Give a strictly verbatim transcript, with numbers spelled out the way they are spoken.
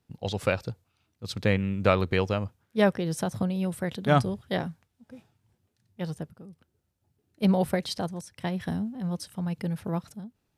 als offerte. Dat ze meteen een duidelijk beeld hebben. Ja, oké, okay, dat staat gewoon in je offerte dan, ja. toch? Ja, oké. Okay. Ja, dat heb ik ook. In mijn offerte staat wat ze krijgen en wat ze van mij kunnen verwachten.